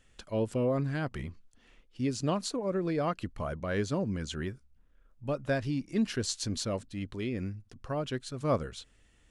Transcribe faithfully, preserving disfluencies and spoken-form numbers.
although unhappy, he is not so utterly occupied by his own misery, but that he interests himself deeply in the projects of others.